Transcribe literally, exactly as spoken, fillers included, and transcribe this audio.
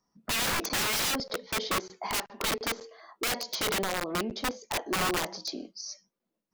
Primarily toast fishes have greatest latitudinal ranges at low latitudes.